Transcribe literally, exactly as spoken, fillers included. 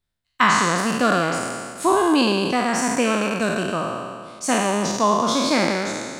As súas vitorias foron limitadas a teo anecdótico, salvo uns poucos exemplos.